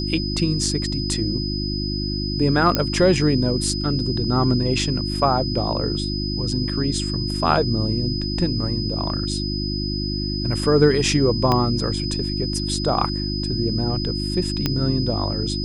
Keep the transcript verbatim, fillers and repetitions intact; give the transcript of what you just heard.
eighteen sixty-two, the amount of Treasury notes under the denomination of five dollars was increased from five million dollars to ten million dollars, and a further issue of bonds or certificates of stock to the amount of fifty million dollars